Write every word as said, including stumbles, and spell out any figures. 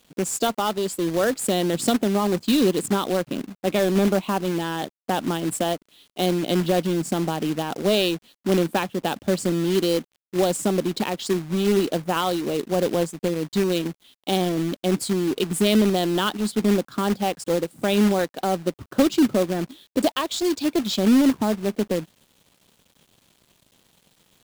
this stuff obviously works and there's something wrong with you that it's not working. Like I remember having that that mindset and, and judging somebody that way when in fact what that person needed was somebody to actually really evaluate what it was that they were doing and and to examine them not just within the context or the framework of the coaching program, but to actually take a genuine hard look at their